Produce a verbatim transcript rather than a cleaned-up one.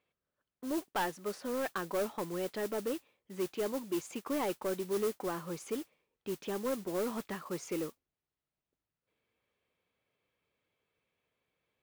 মোক পাঁচ বছৰৰ আগৰ সময় এটাৰ বাবে যেতিয়া মোক বেছিকৈ আয়কৰ দিবলৈ কোৱা হৈছিল তেতিয়া মই বৰ হতাশ হৈছিলোঁ।